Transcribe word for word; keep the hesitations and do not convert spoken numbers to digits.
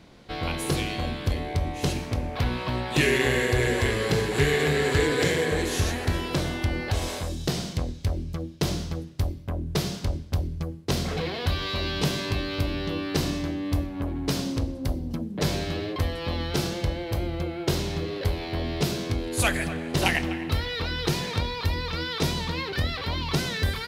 I see. Yes. Suck it. Suck it.